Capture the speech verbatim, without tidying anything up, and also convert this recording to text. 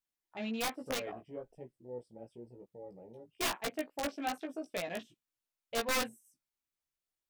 I mean, you have to Sorry, take... Did you have to take four semesters of a foreign language? Yeah, I took four semesters of Spanish. It was